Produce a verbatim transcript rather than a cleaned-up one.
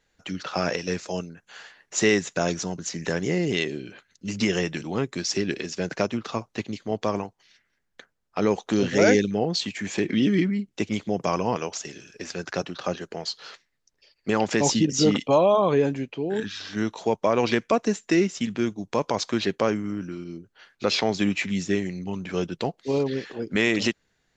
Ultra et l'iPhone seize, par exemple, c'est le dernier, et, euh, il dirait de loin que c'est le S vingt-quatre Ultra, techniquement parlant. Alors que C'est vrai? réellement, si tu fais... Oui, oui, oui, techniquement parlant, alors c'est le S vingt-quatre Ultra, je pense. Mais en fait, Donc si, il bug si pas, rien du tout. je crois pas. Alors, je l'ai pas testé s'il bug ou pas parce que j'ai pas eu le, la chance de l'utiliser une bonne durée de temps. Oui, oui, oui, Mais j'ai d'accord.